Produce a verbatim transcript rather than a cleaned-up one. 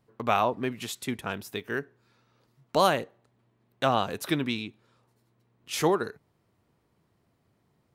about, maybe just two times thicker, but uh, it's going to be shorter.